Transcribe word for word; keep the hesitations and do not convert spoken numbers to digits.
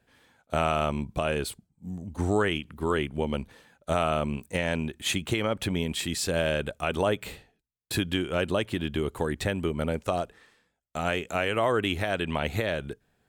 um, by this great, great woman. Um, and she came up to me and she said, I'd like to do, I'd like you to do a Corrie ten Boom. And I thought I, I had already had in my head